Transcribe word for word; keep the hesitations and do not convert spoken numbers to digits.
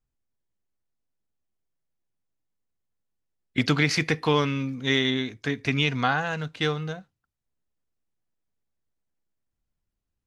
¿Y tú creciste con... Eh, te- tenía hermanos? ¿Qué onda?